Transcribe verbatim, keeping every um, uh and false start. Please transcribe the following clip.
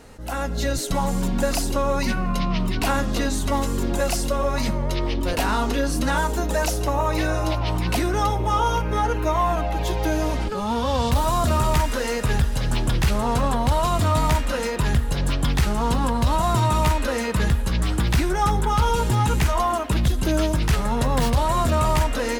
I just want the best for you. I just want the best for you. But I'm just not the best for you. You don't want what I'm gonna put you through. Oh, no, baby. Oh, no, baby. Oh, baby. You don't want what I'm gonna put you through. Oh, no, baby.